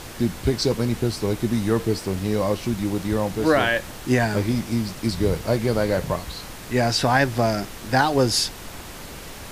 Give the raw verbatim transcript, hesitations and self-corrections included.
dude picks up any pistol. It could be your pistol, and he'll I'll shoot you with your own pistol. Right. Yeah. Like he, he's he's good. I give that guy props. Yeah. So I've uh, that was